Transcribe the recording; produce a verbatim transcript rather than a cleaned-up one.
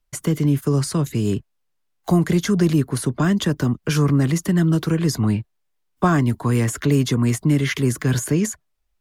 estetiniai filosofijai, konkrečių dalykų supančiotam žurnalistiniam naturalizmui, panikoje skleidžiamais nerišliais garsais